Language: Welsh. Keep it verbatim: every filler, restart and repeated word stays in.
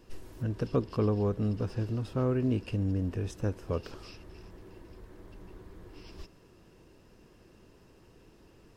Mae'n debygol o fod yn bythefnos fawr i ni cyn mynd i'r Eisteddfod.